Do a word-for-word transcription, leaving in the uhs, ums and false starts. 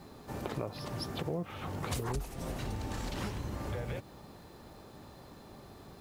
Lass uns drauf. Okay.